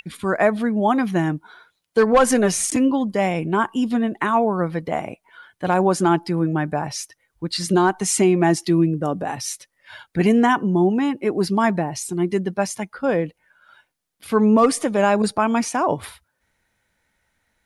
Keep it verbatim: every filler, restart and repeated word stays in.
for every one of them, there wasn't a single day, not even an hour of a day, that I was not doing my best, which is not the same as doing the best. But in that moment, it was my best, and I did the best I could. For most of it, I was by myself.